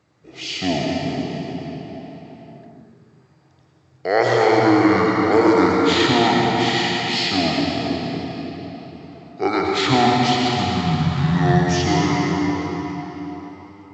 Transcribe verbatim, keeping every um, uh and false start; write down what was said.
So, I had a, I had a church sermon. I had a church